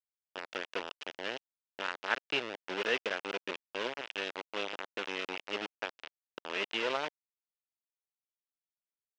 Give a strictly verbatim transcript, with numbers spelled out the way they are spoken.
preto určené. No a Martin Burek raz urobil to, že vo svojom ateliéri nevystavil svoje diela,